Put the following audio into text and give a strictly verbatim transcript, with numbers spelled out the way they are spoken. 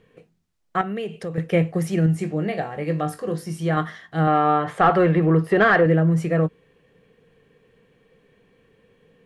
Ammetto, perché è così non si può negare, che Vasco Rossi sia eh, stato il rivoluzionario della musica rock.